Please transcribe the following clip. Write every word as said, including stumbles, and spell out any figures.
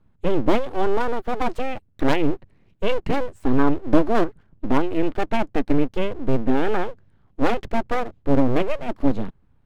ᱤᱧ ᱵᱟᱹᱧ ᱚᱱᱢᱟᱱ ᱟᱠᱟᱫᱟ ᱡᱮ ᱠᱞᱟᱭᱮᱱᱴ ᱤᱧ ᱴᱷᱮᱱ ᱥᱟᱱᱟᱢ ᱰᱚᱜᱚᱨ ᱵᱟᱝ ᱮᱢ ᱠᱟᱛᱮ ᱛᱟᱹᱠᱱᱤᱠᱤ ᱵᱤᱨᱫᱟᱹ ᱟᱱᱟᱜ ᱦᱳᱣᱟᱭᱤᱴ ᱯᱮᱯᱟᱨ ᱯᱩᱨᱟᱹᱣ ᱞᱟᱹᱜᱤᱫ ᱮ ᱠᱷᱚᱡᱟ।